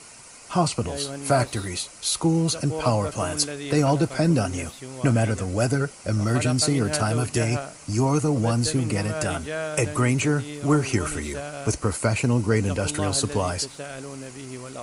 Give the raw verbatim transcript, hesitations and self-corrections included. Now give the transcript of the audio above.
Hospitals, factories, schools, and power plants, they all depend on you. No matter the weather, emergency, or time of day, you're the ones who get it done. At Grainger, we're here for you with professional-grade industrial supplies.